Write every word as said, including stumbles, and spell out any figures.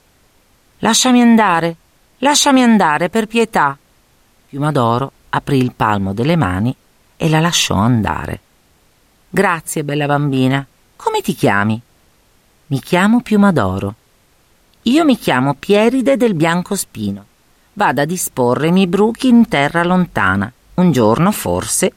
«Lasciami andare, lasciami andare, per pietà!» Piumadoro aprì il palmo delle mani e la lasciò andare. «Grazie, bella bambina. Come ti chiami?» «Mi chiamo Piumadoro». «Io mi chiamo Pieride del Biancospino. Vado a disporre i miei bruchi in terra lontana. Un giorno, forse,